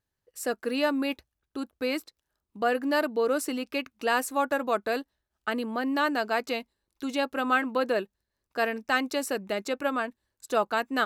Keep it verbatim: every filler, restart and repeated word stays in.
सक्रिय मीठ toothpaste, Bergner borosilicate glass water bottle आनी मन्ना नगांचें तुजें प्रमाण बदल कारण तांचे सद्याचे प्रमाण स्टॉकांत ना.